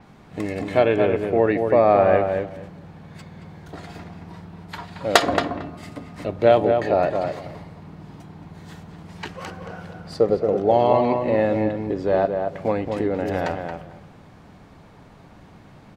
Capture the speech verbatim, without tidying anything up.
And you're going to cut it at a forty-five. Uh, a bevel cut. So that the long end is at twenty-two and a half.